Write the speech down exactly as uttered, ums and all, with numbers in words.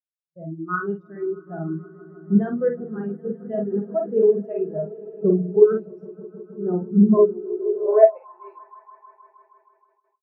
been monitoring some numbers in my system, and of course they always tell you the, the worst, you know, most horrific